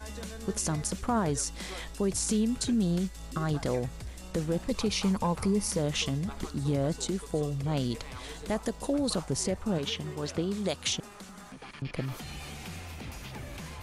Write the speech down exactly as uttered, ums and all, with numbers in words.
with some surprise, for it seemed to me idle, the repetition of the assertion heretofore made, that the cause of the separation was the election.